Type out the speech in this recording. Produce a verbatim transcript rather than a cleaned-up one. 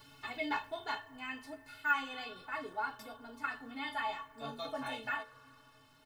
ให้เป็นแบบพวกแบบงานชุดไทยอะไรอย่างงี้ป่ะหรือว่ายกน้ำชากูไม่แน่ใจอ่ะมีคนจีนป่ะ